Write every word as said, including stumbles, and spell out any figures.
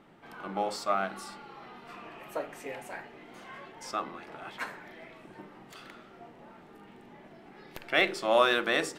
On both sides. It's like C S I. Something like that. Okay, so all the way to base.